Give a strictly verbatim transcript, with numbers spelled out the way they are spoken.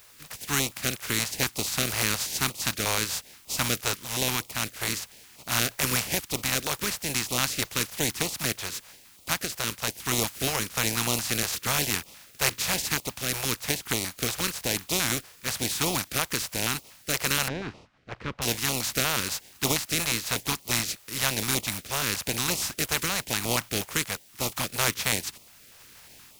free countries have to somehow subsidise some of the lower countries, uh, and we have to be able, like West Indies last year played three test matches. Pakistan played three or four, including the ones in Australia. They just have to play more test cricket, because once they do, as we saw with Pakistan, they can unearth a couple of young stars. The West Indies have got these young emerging players, but unless, if they're only playing white ball cricket, they've got no chance.